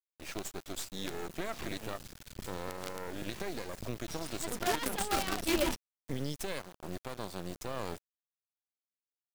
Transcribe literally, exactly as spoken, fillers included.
les choses soient aussi euh, claires, que l'État, euh, l'État il a la compétence de cette unitaire. On n'est pas dans un État... Euh,